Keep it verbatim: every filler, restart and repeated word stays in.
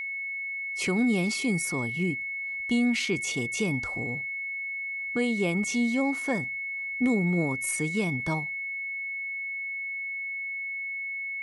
穷年训所欲，兵士且见图。威严激忧愤，怒目辞燕兜。